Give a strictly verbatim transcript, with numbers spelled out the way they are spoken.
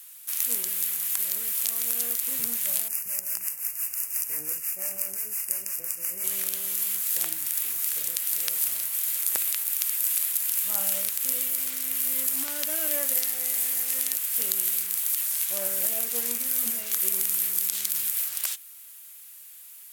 I feel Mother Betsy, wherever you may be.